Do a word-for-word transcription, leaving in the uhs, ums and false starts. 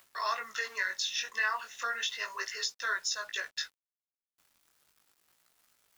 Autumn Vineyards should now have furnished him with his third subject.